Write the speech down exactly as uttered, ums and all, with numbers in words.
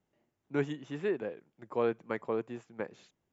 no he he said that the quali~ my qualities match